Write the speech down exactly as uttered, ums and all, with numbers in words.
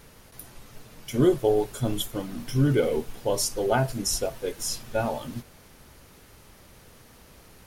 Drupal comes from "drudo" plus the Latin suffix "valem".